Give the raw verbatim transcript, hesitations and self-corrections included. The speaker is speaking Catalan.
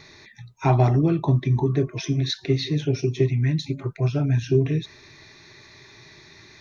Avalua el contingut de possibles queixes o suggeriments i proposa mesures.